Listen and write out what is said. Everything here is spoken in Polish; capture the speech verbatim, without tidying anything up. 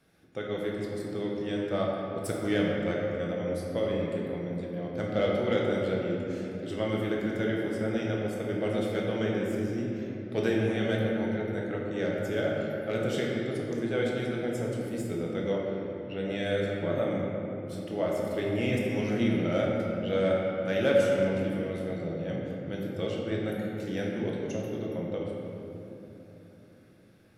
tego, w jaki sposób tego klienta ocekujemy, tak? Damy mu scoring, jaką będzie miał temperaturę tenże lead. Także mamy wiele kryteriów oceny i na podstawie bardzo świadomej decyzji podejmujemy jako konkretne kroki i akcje, ale też jakby to, co powiedziałeś, nie jest do końca oczywiste, dlatego że nie zakładam sytuacji, w której nie jest możliwe, że najlepszym możliwym rozwiązaniem będzie to, żeby jednak klient był od początku do końca